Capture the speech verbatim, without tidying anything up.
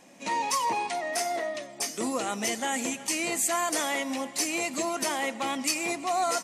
Dua melahi kisah naik muti gudai bandibo.